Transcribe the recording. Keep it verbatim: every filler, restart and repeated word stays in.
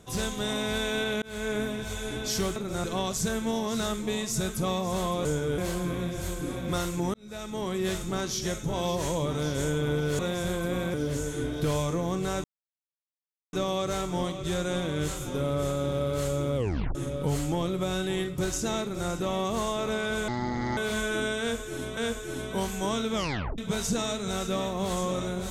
شد آسمونم بی ستاره، من موندم و یک مشک پاره، دارو ندارم و گرفتم، ام البنین پسر نداره، ام البنین پسر نداره.